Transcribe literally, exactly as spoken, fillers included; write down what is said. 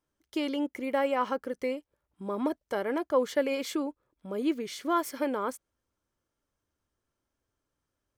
रोप्केलिङ्ग् क्रीडायाः कृते मम तरणकौशलेषु मयि विश्वासः नास्ति।